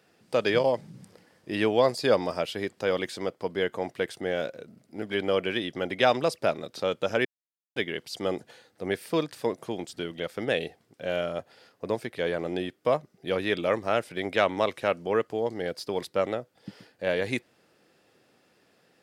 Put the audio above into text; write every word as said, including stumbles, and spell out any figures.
hittade jag i Johans gömma här så hittar jag liksom ett par beerkomplex med, nu blir det nörderi, men det gamla spännet. Så att det här är ju grips, men de är fullt funktionsdugliga för mig. Eh, och de fick jag gärna nypa. Jag gillar de här för det är en gammal kardborre på med ett stålspänne. Eh, jag hittade